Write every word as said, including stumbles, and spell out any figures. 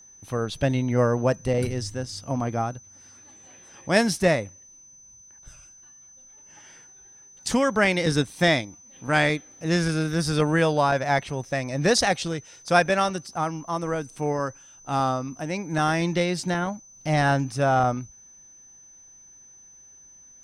for spending your, what day is this? Oh, my God. Wednesday. Tour brain is a thing, right? This is a, this is a real live actual thing. And this actually, so I've been on the on, on the road for, um, I think, nine days now. And... Um,